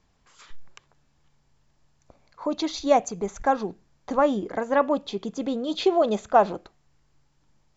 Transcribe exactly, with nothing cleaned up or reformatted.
хочешь я тебе скажу твои разработчики тебе ничего не скажут